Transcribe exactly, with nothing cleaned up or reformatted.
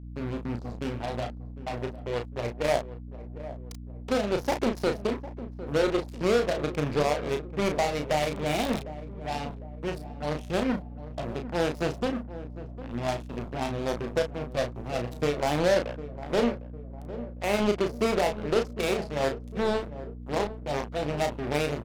being held up by this force right there. So in the second system, notice here that we can draw a three-body diagram around this portion of the core system. I know I should have drawn a little bit different, so I had a straight line here. And you can see that in this case, there are two ropes that are holding up the weight of